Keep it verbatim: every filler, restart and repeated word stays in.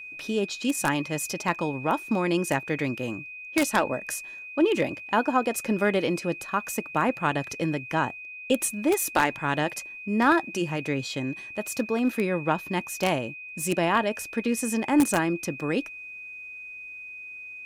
P H D scientists to tackle rough mornings after drinking. Here's how it works. When you drink, alcohol gets converted into a toxic byproduct in the gut. It's this byproduct, not dehydration, that's to blame for your rough next day. ZBiotics produces an enzyme to break